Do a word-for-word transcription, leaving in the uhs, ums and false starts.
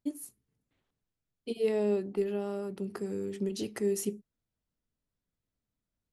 Et euh, déjà, donc, euh, je me dis que c'est